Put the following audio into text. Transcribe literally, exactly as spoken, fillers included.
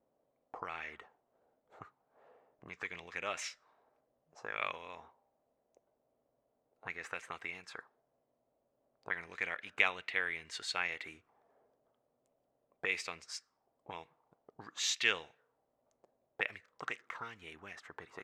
Pride. You think they're gonna look at us and say, oh, well, I guess that's not the answer. They're gonna look at our egalitarian society based on, well, still, I mean, look at Kanye West, for pity's sake.